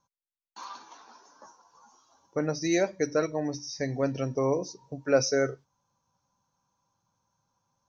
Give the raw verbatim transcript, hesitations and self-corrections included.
Buenos días, ¿qué tal? ¿Cómo se encuentran todos? Un placer